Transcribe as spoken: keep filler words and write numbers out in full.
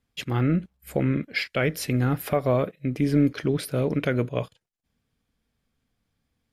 Eichmann vom Steitzinger Pfarrer in diesem Kloster untergebracht.